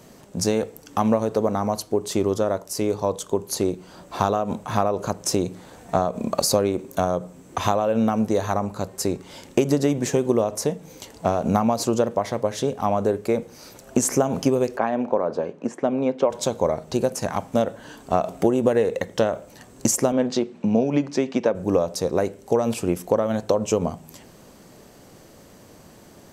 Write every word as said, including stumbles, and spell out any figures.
যে আমরা হয়তো বা নামাজ পড়ছি, রোজা রাখছি, হজ করছি, হালাল হালাল খাচ্ছি, সরি হালালের নাম দিয়ে হারাম খাচ্ছি, এই যে যেই বিষয়গুলো আছে নামাজ রোজার পাশাপাশি আমাদেরকে ইসলাম কিভাবে কায়েম করা যায়, ইসলাম নিয়ে চর্চা করা, ঠিক আছে। আপনার পরিবারে একটা ইসলামের যে মৌলিক যেই কিতাবগুলো আছে লাইক কোরআন শরীফ, কোরআনের তর্জমা,